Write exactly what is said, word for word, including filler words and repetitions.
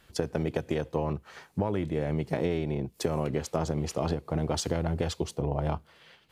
Se, että mikä tieto on validia ja mikä ei, niin se on oikeastaan se, mistä asiakkaiden kanssa käydään keskustelua. Ja